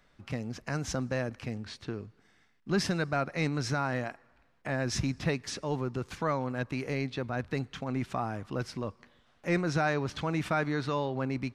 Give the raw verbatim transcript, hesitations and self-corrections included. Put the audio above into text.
kings and some bad kings too. Listen about Amaziah as he takes over the throne at the age of, I think, twenty-five. Let's look. Amaziah was twenty-five years old when he became